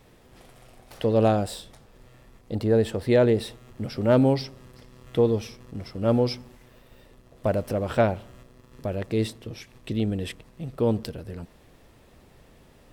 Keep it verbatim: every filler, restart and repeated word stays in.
todas las entidades sociales nos unamos, todos nos unamos para trabajar para que estos crímenes en contra de la